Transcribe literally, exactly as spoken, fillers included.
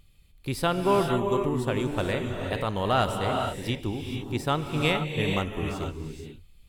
কিষাণগড় দুৰ্গটোৰ চাৰিওফালে এটা নলা আছে যিটো কিষাণ সিঙে নিৰ্মাণ কৰিছিল।